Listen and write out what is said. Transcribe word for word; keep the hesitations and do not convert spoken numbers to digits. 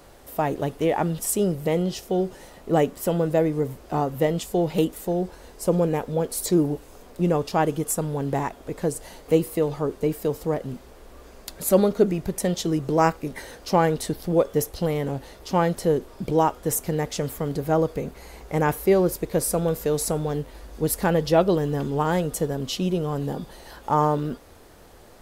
fight. Like there, I'm seeing vengeful, like someone very uh, vengeful, hateful, someone that wants to, you know, try to get someone back because they feel hurt, they feel threatened. Someone could be potentially blocking, trying to thwart this plan or trying to block this connection from developing. And I feel it's because someone feels someone was kind of juggling them, lying to them, cheating on them. Um,